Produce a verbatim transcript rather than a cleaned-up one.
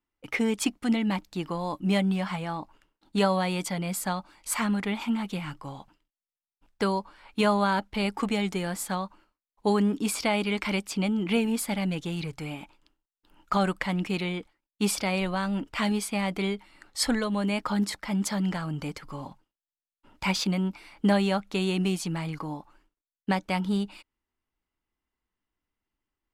그 직분을 맡기고 면류하여 여호와의 전에서 사물을 행하게 하고 또 여호와 앞에 구별되어서 온 이스라엘을 가르치는 레위 사람에게 이르되 거룩한 궤를 이스라엘 왕 다윗의 아들 솔로몬의 건축한 전 가운데 두고 다시는 너희 어깨에 메지 말고 마땅히